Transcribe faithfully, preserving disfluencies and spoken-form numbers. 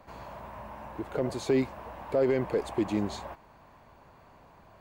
We've come to see Dave Empet's pigeons.